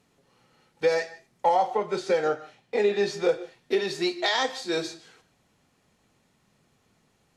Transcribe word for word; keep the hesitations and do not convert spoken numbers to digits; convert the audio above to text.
that off of the center, and it is the it is the axis